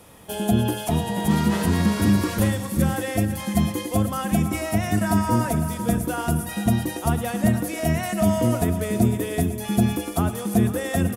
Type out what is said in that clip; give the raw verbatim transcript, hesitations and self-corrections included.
Te buscaré por mar y tierra, y si tú estás allá en el cielo, le pediré a Dios eterno.